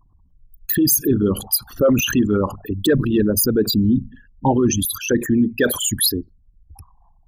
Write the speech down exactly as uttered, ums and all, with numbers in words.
Chris Evert, Pam Shriver et Gabriela Sabatini enregistrent chacune quatre succès.